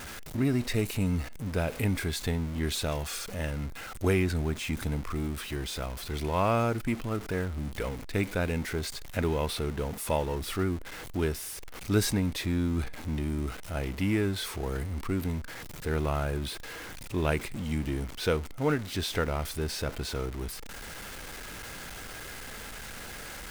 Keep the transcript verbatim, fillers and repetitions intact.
really taking that interest in yourself and ways in which you can improve yourself. There's a lot of people out there who don't take that interest and who also don't follow through with listening to new ideas for improving their lives like you do. So I wanted to just start off this episode with